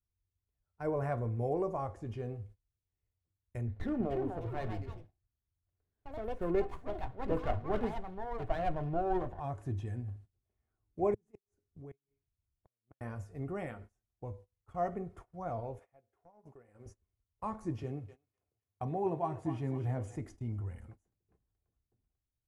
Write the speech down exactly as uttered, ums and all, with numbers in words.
I will have a mole of oxygen and two moles of hydrogen. So let's, so let's look up. What, look up. what is, if I have a mole of oxygen, what is its weight mass in grams? Well, carbon twelve had twelve grams. Oxygen, a mole of oxygen would have sixteen grams.